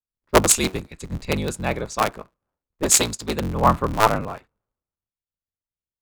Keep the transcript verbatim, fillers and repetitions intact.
Trouble sleeping, it's a continuous negative cycle. This seems to be the norm for modern life.